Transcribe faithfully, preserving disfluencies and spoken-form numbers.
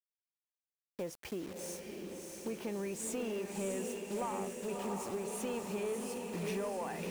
His peace. We can receive His love. We can receive His joy.